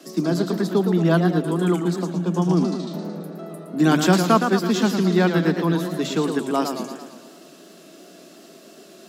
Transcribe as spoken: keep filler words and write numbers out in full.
estimează că peste opt miliarde de tone locuiesc acum pe Pământ. Din aceasta, peste șase miliarde de tone sunt deșeuri de plastic.